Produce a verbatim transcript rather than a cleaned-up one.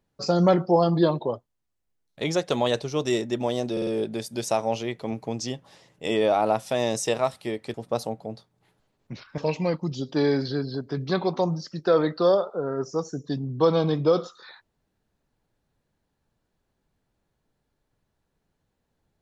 C'est un mal pour un bien, quoi. Exactement, il y a toujours des, des moyens de, de, de s'arranger, comme qu'on dit. Et à la fin, c'est rare que, que trouve pas son compte. Franchement, écoute, j'étais, j'ai- j'étais bien content de discuter avec toi. Euh, ça, c'était une bonne anecdote.